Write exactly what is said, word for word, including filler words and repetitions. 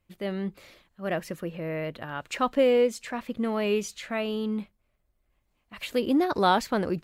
them. What else have we heard? Uh, choppers, traffic noise, train. Actually, in that last one that we